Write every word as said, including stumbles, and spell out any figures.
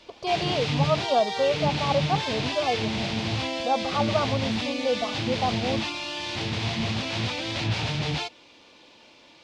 तेरी मम्मीहरूको एउटा कार्यक्रम हेरिरहेको छ र बालुवा मुनि सुनले ढाकेका मोट